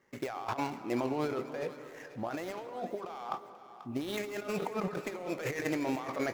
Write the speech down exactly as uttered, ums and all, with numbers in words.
ಅಹಂ ನಿಮಗೂ ಇರುತ್ತೆ, ಮನೆಯವರು ಕೂಡ ನೀವೇನಂದ್ಕೊಂಡು ಬಿಡ್ತೀರೋ ಅಂತ ಹೇಳಿ ನಿಮ್ಮ ಮಾತನ್ನ